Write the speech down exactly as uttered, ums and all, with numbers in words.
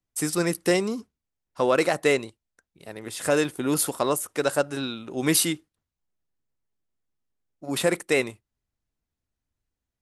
السيزون التاني هو رجع تاني، يعني مش خد الفلوس وخلاص كده، خد ال... ومشي وشارك تاني.